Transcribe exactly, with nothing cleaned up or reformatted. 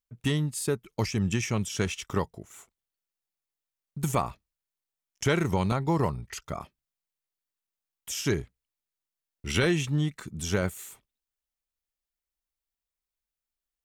pięćset osiemdziesiąt sześć kroków. dwa. Czerwona gorączka. trzy. Rzeźnik drzew.